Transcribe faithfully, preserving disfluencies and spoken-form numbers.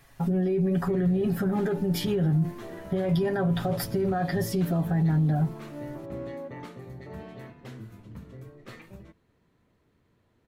Affen leben in Kolonien von hunderten Tieren, reagieren aber trotzdem aggressiv aufeinander.